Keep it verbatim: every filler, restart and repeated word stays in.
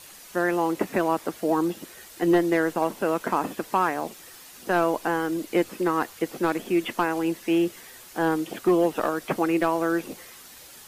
very long to fill out the forms, and then there's also a cost to file. So um, it's not it's not a huge filing fee. Um, schools are twenty dollars